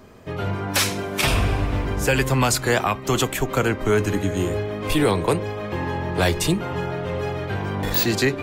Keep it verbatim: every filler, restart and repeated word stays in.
셀리턴 마스크의 압도적 효과를 보여드리기 위해 필요한 건 라이팅? 씨지?